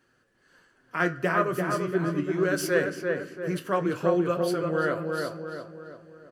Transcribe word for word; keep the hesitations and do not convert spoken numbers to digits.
I doubt if he's even in the U S A. He's probably holed up somewhere else.